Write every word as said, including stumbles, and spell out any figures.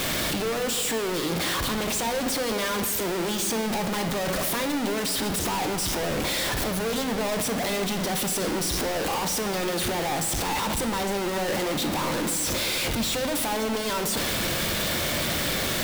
Yours truly. I'm excited to announce the releasing of my book, Finding Your Sweet Spot in Sport, Avoiding Relative Energy Deficit in Sport, also known as R E D S, by optimizing your energy balance. Be sure to follow me on social